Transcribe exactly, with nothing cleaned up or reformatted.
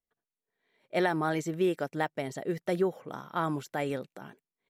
Elämä olisi viikot läpeensä yhtä juhlaa aamusta iltaan,